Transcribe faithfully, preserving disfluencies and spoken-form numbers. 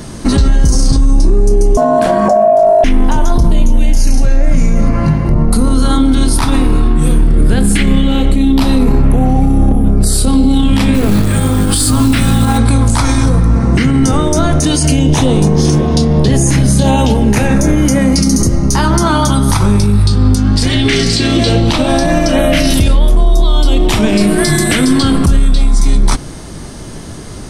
I don't think we should wait, cause I'm just waiting. That's all I can make. Ooh, something real, something I can feel. You know I just can't change. This is how I'm made. I'm not afraid. Take me to the place. You're the one I crave.